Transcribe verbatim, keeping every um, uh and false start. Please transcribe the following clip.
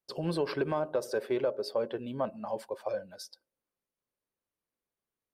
Umso schlimmer, dass der Fehler bis heute niemandem aufgefallen ist.